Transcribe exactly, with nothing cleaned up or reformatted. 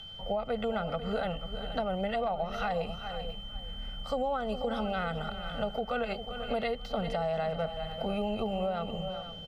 กูว่าไปดูหนังกับเพื่อนแต่มันไม่ได้บอกว่าใครคือเมื่อวานนี้กูทำงานอะแล้วกูก็เลยไม่ได้สนใจอะไรแบบกูยุ่งๆด้วย